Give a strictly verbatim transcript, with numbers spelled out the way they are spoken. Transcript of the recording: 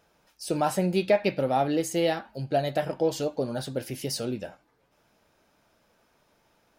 Su masa indica que probable sea un planeta rocoso con una superficie sólida.